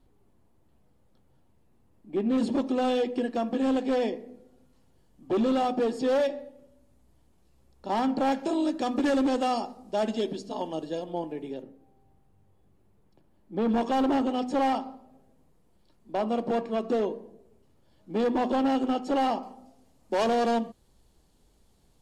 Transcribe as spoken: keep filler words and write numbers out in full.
Guinness book లో ఎక్కిన కంపెనీలకే బిల్లులు ఆపేసి కాంట్రాక్టర్లని కంపెనీల మీద దాడి చేపిస్తా ఉన్నారు జగన్మోహన్ రెడ్డి గారు. మీ ముఖాలు మాకు నచ్చలా, బందర్ పోర్టు రద్దు. మీ ముఖం నాకు నచ్చలా, పోలవరం